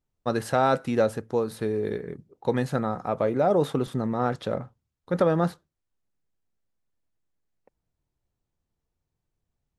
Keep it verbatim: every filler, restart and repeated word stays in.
Más de sátira, se, po- se comienzan a, a bailar o solo es una marcha. Cuéntame más.